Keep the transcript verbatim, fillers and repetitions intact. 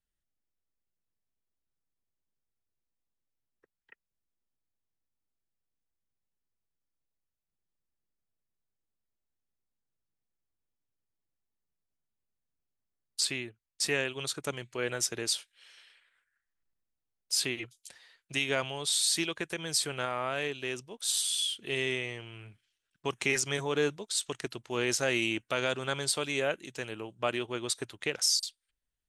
Sí, sí, hay algunos que también pueden hacer eso. Sí, digamos, sí lo que te mencionaba del Xbox, em, ¿por qué es mejor Xbox? Porque tú puedes ahí pagar una mensualidad y tener los varios juegos que tú quieras.